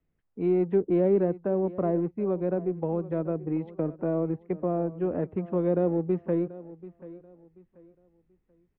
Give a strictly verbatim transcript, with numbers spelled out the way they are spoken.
ये जो एआई रहता है वो प्राइवेसी वगैरह भी बहुत ज़्यादा ब्रीच करता है, और इसके पास जो एथिक्स वगैरह है वो भी सही